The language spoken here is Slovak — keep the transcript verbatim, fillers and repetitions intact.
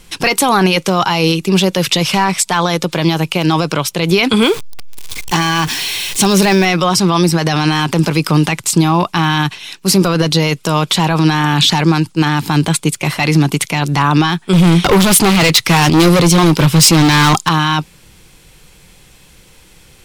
Predsa len je to aj tým, že je to v Čechách, stále je to pre mňa také nové prostredie. Uh-huh. A samozrejme, bola som veľmi zvedavá na ten prvý kontakt s ňou a musím povedať, že je to čarovná, šarmantná, fantastická, charizmatická dáma. Uh-huh. Úžasná herečka, neuveriteľný profesionál a